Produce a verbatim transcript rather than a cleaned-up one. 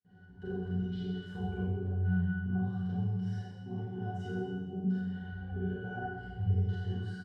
Unterschied von Glauben, Macht und Manipulation und Höhenweg wird daraus